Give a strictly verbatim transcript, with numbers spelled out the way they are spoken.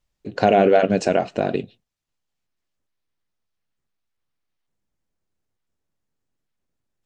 karar verme taraftarıyım.